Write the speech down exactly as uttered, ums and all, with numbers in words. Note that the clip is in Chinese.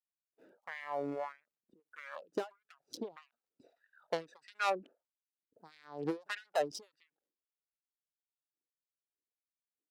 啊，我这个加油打气嘛。嗯，首先呢，啊，我非常感谢。